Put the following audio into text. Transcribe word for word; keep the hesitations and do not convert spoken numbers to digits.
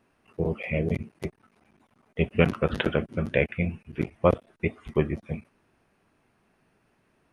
for having six different constructions, taking the first six positions.